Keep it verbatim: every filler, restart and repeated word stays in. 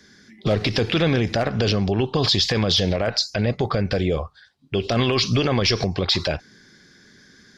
L'arquitectura militar desenvolupa els sistemes generats en època anterior, dotant-los d'una major complexitat.